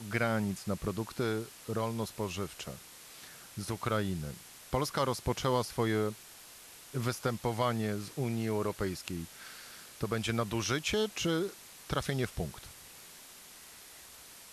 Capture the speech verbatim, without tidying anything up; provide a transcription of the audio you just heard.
granic na produkty rolno-spożywcze z Ukrainy. Polska rozpoczęła swoje występowanie z Unii Europejskiej. To będzie nadużycie czy trafienie w punkt?